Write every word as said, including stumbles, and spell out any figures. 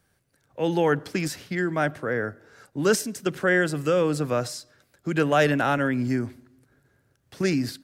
O Lord, please hear my prayer. Listen to the prayers of those of us who delight in honoring you. Please